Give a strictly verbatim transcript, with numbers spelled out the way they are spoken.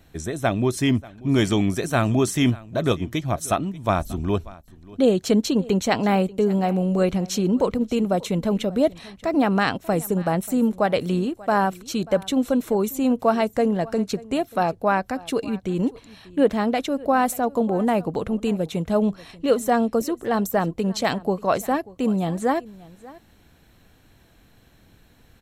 dễ dàng mua sim, người dùng dễ dàng mua sim đã được kích hoạt sẵn và dùng luôn. Để chấn chỉnh tình trạng này, từ ngày mười tháng chín, Bộ Thông tin và Truyền thông cho biết các nhà mạng phải dừng bán sim qua đại lý và chỉ tập trung phân phối sim qua hai kênh là kênh trực tiếp và qua các chuỗi uy tín. Nửa tháng đã trôi qua sau công bố này của Bộ Thông tin và Truyền thông, liệu rằng có giúp làm giảm tình trạng cuộc gọi rác, tin nhắn rác?